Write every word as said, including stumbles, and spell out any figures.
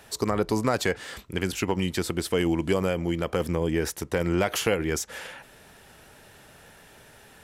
Doskonale to znacie, więc przypomnijcie sobie swoje ulubione. Mój na pewno jest ten Luxurious.